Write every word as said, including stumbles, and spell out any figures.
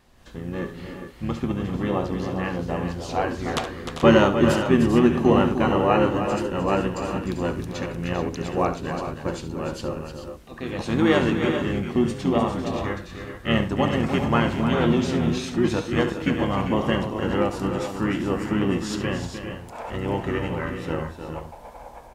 I mean, most people didn't realize it was an animal that was inside here. But uh, it's been really cool. I've gotten a lot of interest, a lot of interesting people have been checking me out with this watch and asking questions about it. So, okay, guys. So here we have it. It includes two elements here. And the one thing to keep in mind is when you're loosening these screws up, you have to keep one on both ends because or else it'll just free, it'll freely spin, and you won't get anywhere. So.